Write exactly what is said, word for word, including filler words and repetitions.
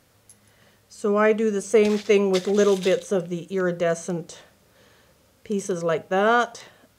So I do the same thing with little bits of the iridescent pieces like that.